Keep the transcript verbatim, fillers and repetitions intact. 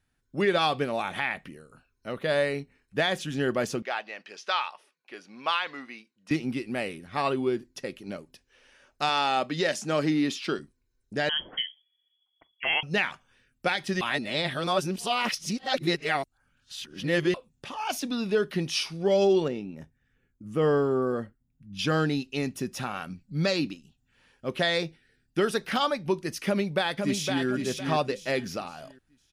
we'd all been a lot happier. Okay. That's the reason everybody's so goddamn pissed off, because my movie didn't get made. Hollywood, take a note. Uh, but yes, no, he is true. That now back to the possibly they're controlling their journey into time. Maybe. Okay. There's a comic book that's coming back coming this back year that's called The Exile.